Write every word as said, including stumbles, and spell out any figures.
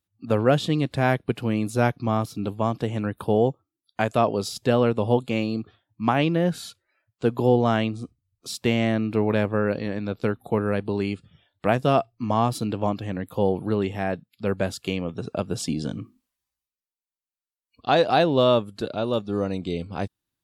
The rushing attack between Zach Moss and Devontae Henry Cole, I thought was stellar the whole game, minus the goal line stand or whatever in the third quarter, I believe. But I thought Moss and Devontae Henry Cole really had their best game of the of the season. I, I loved I loved the running game. I